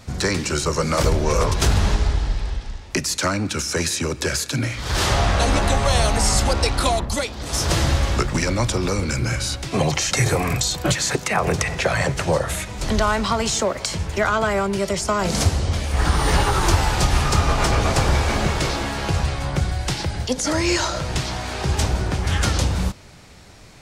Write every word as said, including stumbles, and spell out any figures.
Dangers of another world. It's time to face your destiny. Now look around, this is what they call greatness. But we are not alone in this. Mulch Diggum's just a talented giant dwarf. And I'm Holly Short, your ally on the other side. It's real.